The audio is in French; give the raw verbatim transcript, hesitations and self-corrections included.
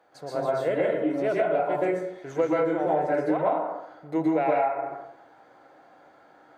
sont rationnels, ils vont dire, bah, en fait, je vois deux points en face de moi, donc bah,